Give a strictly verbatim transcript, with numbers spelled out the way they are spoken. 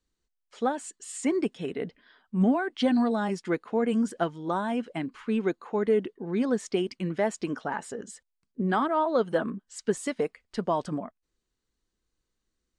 plus syndicated more generalized recordings of live and pre-recorded real estate investing classes, not all of them specific to Baltimore.